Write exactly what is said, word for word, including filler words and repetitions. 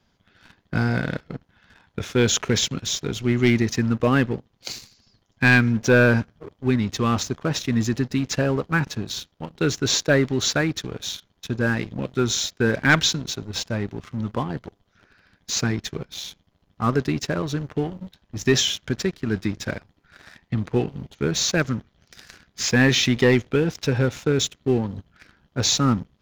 uh, the first Christmas as we read it in the Bible. And uh, we need to ask the question, is it a detail that matters? What does the stable say to us today? What does the absence of the stable from the Bible say to us? Are the details important? Is this particular detail important? Verse seven says, she gave birth to her firstborn, a son.